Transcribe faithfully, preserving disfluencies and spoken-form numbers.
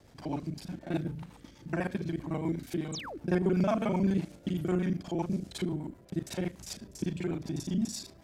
important and a rapidly growing field. They will not only be very important to detect residual disease,